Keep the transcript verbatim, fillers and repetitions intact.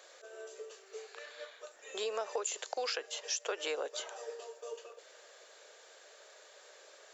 дима хочет кушать что делать